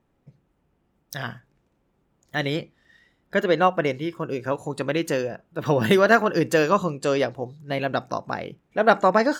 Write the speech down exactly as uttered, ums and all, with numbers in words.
อ่าอันนี้ก็จะเป็นนอกประเด็นที่คนอื่นเขาคงจะไม่ได้เจอแต่ผมว่าถ้าคนอื่นเจอก็คงเจออย่างผมในลำดับต่อไปลำดับต่อไปก็